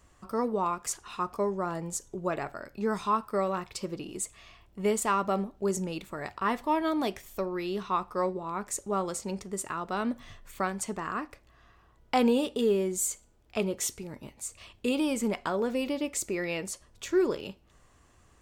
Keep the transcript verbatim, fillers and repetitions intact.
Hot girl walks, hot girl runs, whatever. Your hot girl activities. This album was made for it. I've gone on like three hot girl walks while listening to this album, front to back, and it is an experience. It is an elevated experience, truly.